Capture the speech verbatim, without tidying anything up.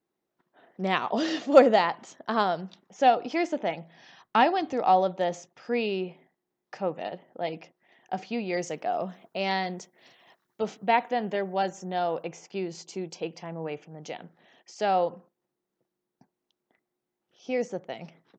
now for that. Um, so here's the thing. I went through all of this pre-COVID, like a few years ago. And bef- back then there was no excuse to take time away from the gym. So here's the thing.